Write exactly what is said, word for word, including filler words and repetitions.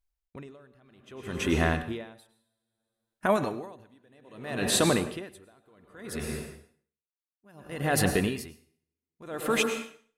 When he learned how many children she had, he asked, "How in the world have you been able to manage so many kids without going crazy?" "Well, it hasn't been easy. With our first